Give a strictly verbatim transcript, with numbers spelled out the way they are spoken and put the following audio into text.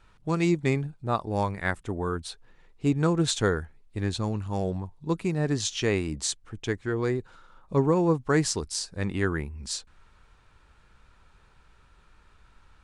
One evening, not long afterwards, he noticed her in his own home looking at his jades, particularly a row of bracelets and earrings.